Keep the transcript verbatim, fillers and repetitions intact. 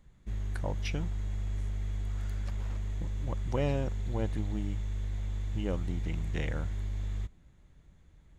culture. Where where do we we are leading there?